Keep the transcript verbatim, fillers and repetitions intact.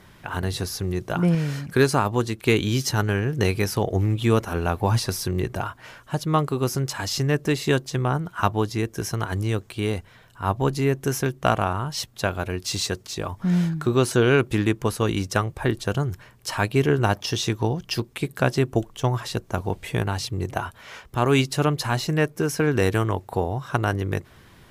않으셨습니다. 네. 그래서 아버지께 이 잔을 내게서 옮기어 달라고 하셨습니다. 하지만 그것은 자신의 뜻이었지만 아버지의 뜻은 아니었기에 아버지의 뜻을 따라 십자가를 지셨지요. 음. 그것을 빌립보서 이 장 팔 절은 자기를 낮추시고 죽기까지 복종하셨다고 표현하십니다. 바로 이처럼 자신의 뜻을 내려놓고 하나님의